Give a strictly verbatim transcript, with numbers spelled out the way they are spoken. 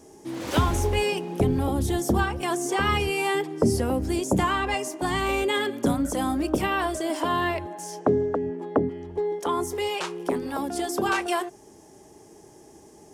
Don't speak, I know just what you're saying, so please stop explaining. Don't tell me cause it hurts. Don't speak, I know just what you're